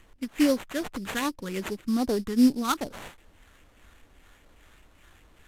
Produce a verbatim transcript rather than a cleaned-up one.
It feels just exactly as if Mother didn't love us.